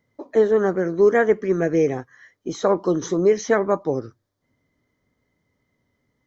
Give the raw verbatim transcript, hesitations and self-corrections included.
És una verdura de primavera i sol consumir-se al vapor.